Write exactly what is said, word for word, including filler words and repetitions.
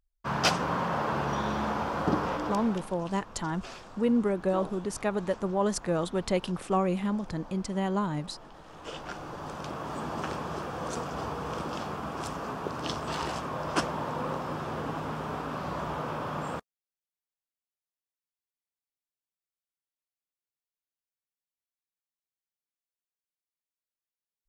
Long before that time, Winborough girl who discovered that the Wallace girls were taking Florrie Hamilton into their lives.